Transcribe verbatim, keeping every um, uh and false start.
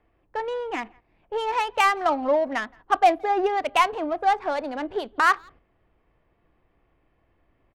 ก็นี่ไงพี่ให้แก้มลงรูปนะพอเป็นเสื้อยืดแต่แก้มพิมพ์ว่าเสื้อเชิ้ตอย่างนี้มันผิดปะ